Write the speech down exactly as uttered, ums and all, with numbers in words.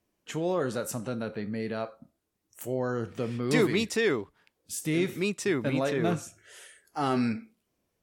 or is that something that they made up for the movie? Dude, me too. Steve, me too. Me too. Us? Um,